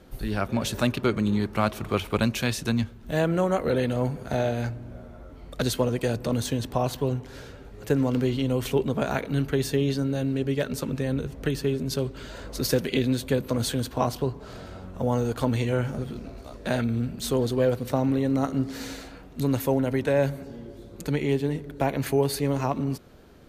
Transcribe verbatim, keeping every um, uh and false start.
Do you have much to think about when you knew Bradford were, were interested in you? Um, no, not really, no. Uh, I just wanted to get it done as soon as possible. I didn't want to be, you know, floating about acting in pre-season and then maybe getting something at the end of pre-season. So, so instead of agent, just get it done as soon as possible. I wanted to come here. Um, so I was away with my family and that, and I was on the phone every day to my agent, back and forth, seeing what happens.